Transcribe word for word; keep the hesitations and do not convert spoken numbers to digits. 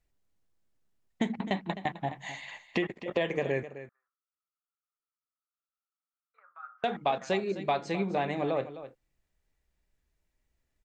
Tit tit कर रहे थे। सब बादशाह की बादशाह की गाने मतलब